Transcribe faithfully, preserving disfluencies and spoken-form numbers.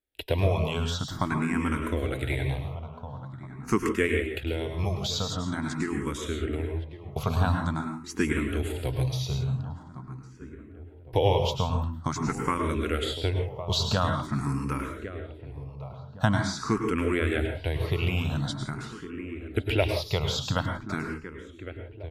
Äkta månljuset faller ner mellan kala grenar. Fuktiga eklöv mosas under hennes grova sulor och från händerna stiger en doft av bensin. På avstånd hörs befallande röster och skall från hundar. Hennes sjuttonåriga hjärta är gelé i hennes bröst. Det plaskar och skvätter.